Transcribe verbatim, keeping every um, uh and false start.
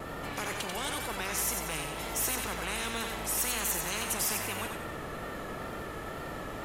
para que o ano comece bem, sem problema, sem acidentes. Eu sei que tem muito